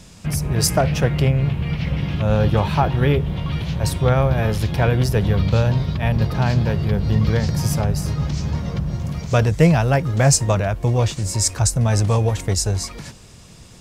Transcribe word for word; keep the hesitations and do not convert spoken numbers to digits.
It'll start tracking uh, your heart rate as well as the calories that you have burned and the time that you have been doing exercise. But the thing I like best about the Apple Watch is its customizable watch faces.